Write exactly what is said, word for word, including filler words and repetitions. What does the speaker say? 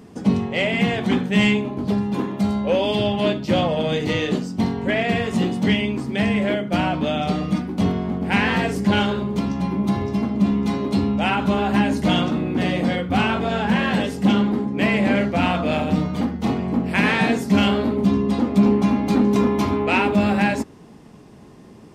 Everything, oh what joy his presence brings. Meher Baba has come. Baba has come. Meher Baba has come. Meher Baba has come. Baba has